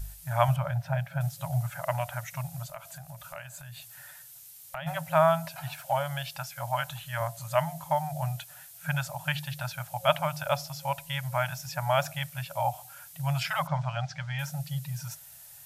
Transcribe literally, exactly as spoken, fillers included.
Wir haben so ein Zeitfenster ungefähr anderthalb Stunden bis achtzehn Uhr dreißig eingeplant. Ich freue mich, dass wir heute hier zusammenkommen und finde es auch richtig, dass wir Frau Berthold zuerst das Wort geben, weil es ist ja maßgeblich auch die Bundesschülerkonferenz gewesen, die dieses